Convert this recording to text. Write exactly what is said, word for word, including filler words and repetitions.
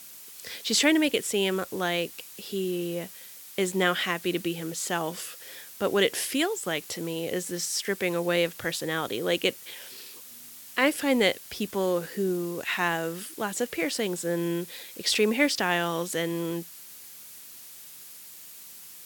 She's trying to make it seem like he is now happy to be himself, but what it feels like to me is this stripping away of personality. Like it, I find that people who have lots of piercings and extreme hairstyles and